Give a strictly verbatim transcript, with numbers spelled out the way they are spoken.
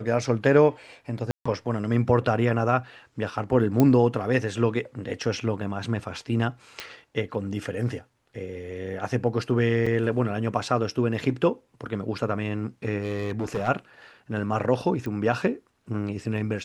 quedar soltero, entonces pues bueno, no me importaría nada viajar por el mundo otra vez, es lo que, de hecho es lo que más me fascina, eh, con diferencia. Eh, hace poco estuve, bueno, el año pasado estuve en Egipto, porque me gusta también eh, bucear en el Mar Rojo, hice un viaje, hice una inversión